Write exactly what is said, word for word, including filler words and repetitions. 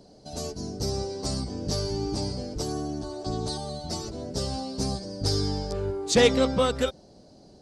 Take a bucket.